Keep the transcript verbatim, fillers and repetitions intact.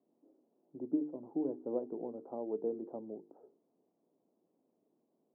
Debates on who has the right to own a car would then become moot.